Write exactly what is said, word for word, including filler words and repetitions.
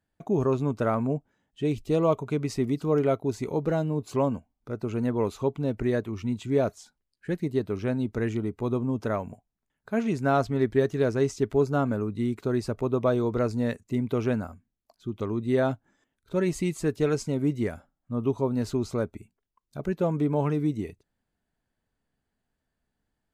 takú hroznú traumu, že ich telo ako keby si vytvorilo akúsi obrannú clonu, pretože nebolo schopné prijať už nič viac. Všetky tieto ženy prežili podobnú traumu. Každý z nás, milí priatelia, zaiste poznáme ľudí, ktorí sa podobajú obrazne týmto ženám. Sú to ľudia, ktorí síce telesne vidia, no duchovne sú slepí. A pritom by mohli vidieť.